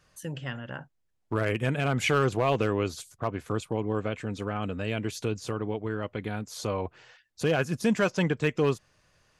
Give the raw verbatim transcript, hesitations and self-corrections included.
in Canada. Right. And and I'm sure as well, there was probably First World War veterans around and they understood sort of what we were up against. So, so yeah, it's, it's interesting to take those